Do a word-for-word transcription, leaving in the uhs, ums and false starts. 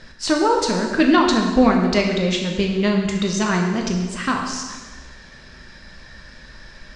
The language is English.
Sir Walter could not have borne the degradation of being known to design letting his house.